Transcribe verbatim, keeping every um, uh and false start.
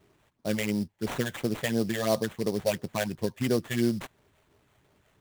I mean, the search for the Samuel B. Roberts, what it was like to find the torpedo tubes.